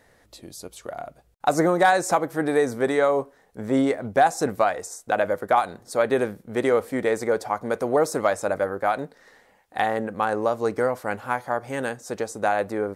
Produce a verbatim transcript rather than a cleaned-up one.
to subscribe. How's it going, guys? Topic for today's video, the best advice that I've ever gotten. So I did a video a few days ago talking about the worst advice that I've ever gotten, and my lovely girlfriend, High Carb Hannah, suggested that I do a